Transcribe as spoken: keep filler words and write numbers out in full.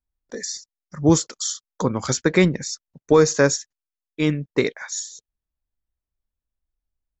arbustos con hojas pequeñas, opuestas, enteras.